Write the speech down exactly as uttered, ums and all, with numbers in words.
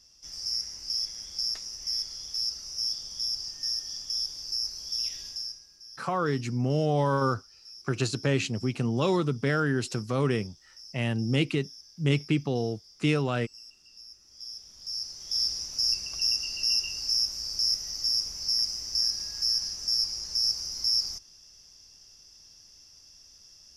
Encourage more participation, if we can lower the barriers to voting and make it make people feel like